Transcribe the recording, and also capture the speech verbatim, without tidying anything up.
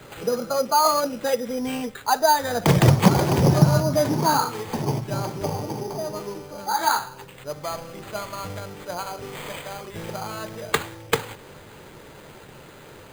Udah bertahun-tahun saya kesini, ada aja rasanya. Kamu saya suka. Ada. Sebab bisa makan sehari sekali saja.